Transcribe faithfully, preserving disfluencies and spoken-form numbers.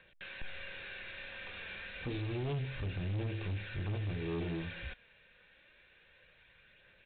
Позвони по абоненту Гаврилова.